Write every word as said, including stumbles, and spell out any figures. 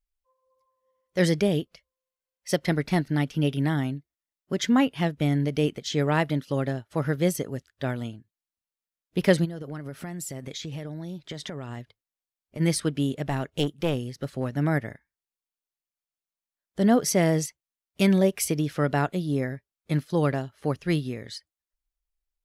There's a date, September tenth, nineteen eighty-nine, which might have been the date that she arrived in Florida for her visit with Darlene, because we know that one of her friends said that she had only just arrived, and this would be about eight days before the murder. The note says, in Lake City for about a year, in Florida for three years.